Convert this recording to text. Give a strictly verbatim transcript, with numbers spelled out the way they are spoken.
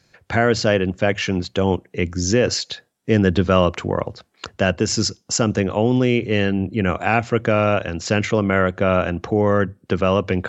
parasite infections don't exist in the developed world, that this is something only in, you know, Africa and Central America and poor developing